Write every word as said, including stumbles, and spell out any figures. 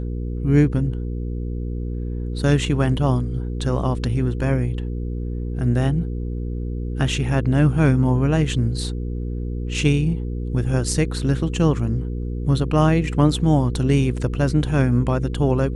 Reuben. So she went on till after he was buried, and then, as she had no home or relations, she, with her six little children, was obliged once more to leave the pleasant home by the tall oak